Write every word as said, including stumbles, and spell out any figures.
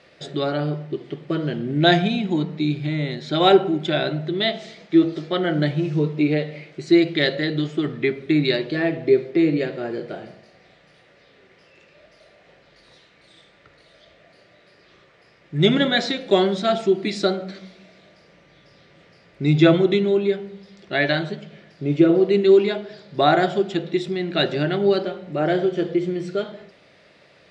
द्वारा उत्पन्न नहीं होती हैं। सवाल पूछा है अंत में कि उत्पन्न नहीं होती है, इसे कहते हैं दोस्तों डिप्टीरिया। क्या है? डिप्टीरिया कहा जाता है। निम्न में से कौन सा सूफी संत? निजामुद्दीन औलिया, राइट आंसर निजामुद्दीन औलिया। बारह सौ छत्तीस में इनका जन्म हुआ था, बारह सौ छत्तीस में इसका